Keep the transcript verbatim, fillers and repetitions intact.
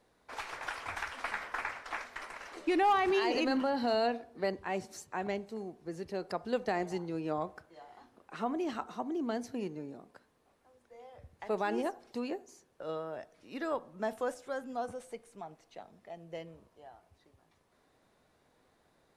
You know, I mean... I remember her when I, I went to visit her a couple of times in New York. Yeah. How many, how, how many months were you in New York? I was there... For one least, year? Two years? Uh, you know, my first one was a six-month chunk, and then, yeah, three months.